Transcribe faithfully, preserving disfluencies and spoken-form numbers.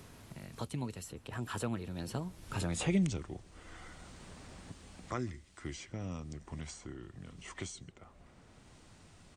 버팀목이 될 수 있게 한 가정을 이루면서 가정의 책임자로 빨리 그 시간을 보냈으면 좋겠습니다.